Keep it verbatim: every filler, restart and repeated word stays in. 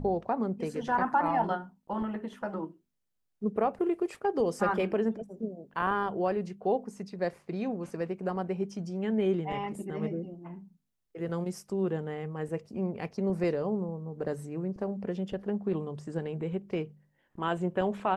coco, a manteiga Isso de já na cacau, panela ou no liquidificador? no próprio liquidificador. Só Ah, que aí, no por exemplo, liquidificador. assim, ah, o óleo de coco, se tiver frio, você vai ter que dar uma derretidinha nele, né? É, Porque tem que senão ele, derreter, né? ele não mistura, né? Mas aqui, em- aqui no verão, no, no Brasil, então pra gente é tranquilo, não precisa nem derreter. Mas então